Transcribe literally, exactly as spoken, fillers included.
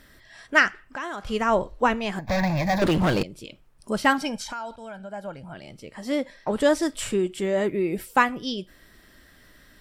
那我刚刚有提到我外面很多人也在做灵魂连接，我相信超多人都在做灵魂连接，可是我觉得是取决于翻译。